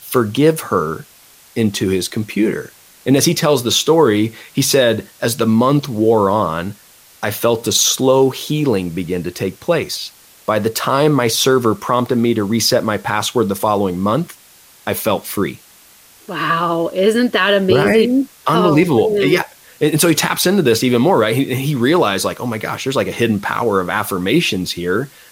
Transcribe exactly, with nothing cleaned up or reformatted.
forgive her into his computer. And as he tells the story, he said, as the month wore on, I felt a slow healing begin to take place. By the time my server prompted me to reset my password the following month, I felt free. Wow. Isn't that amazing? Right? Unbelievable. Oh, yeah. And so he taps into this even more, right? He, he realized like, oh my gosh, there's like a hidden power of affirmations here